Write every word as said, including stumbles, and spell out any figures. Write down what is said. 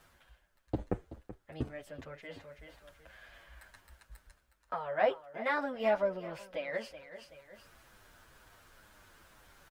I mean redstone torches. torches, torches. Alright, now that we have our little stairs,